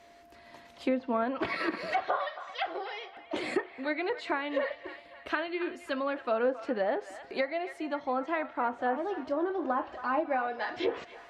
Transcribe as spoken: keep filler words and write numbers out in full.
Here's one. We're gonna try and kind of do similar photos to this. You're gonna see the whole entire process. I like don't have a left eyebrow in that picture.